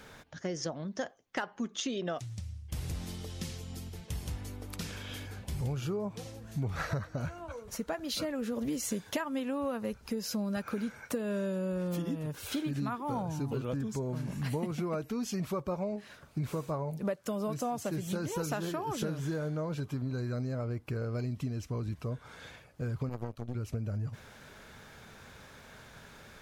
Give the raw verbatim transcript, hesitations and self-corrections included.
présente Cappuccino. Bonjour. Bon. C'est pas Michel aujourd'hui, c'est Carmelo avec son acolyte euh, Philippe, Philippe, Philippe Marant. Bonjour à tous. Bonjour à tous. Une fois par an, une fois par an. Bah de temps en temps, ça fait du bien, ça, ça, ça change. Ça faisait un an, j'étais venu l'année dernière avec euh, Valentine Esposito, euh, qu'on avait entendu la semaine dernière.